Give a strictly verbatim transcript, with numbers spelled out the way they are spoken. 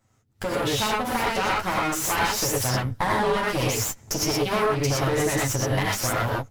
Go to Shopify.com slash system, all lowercase, to take your retail business to the next level.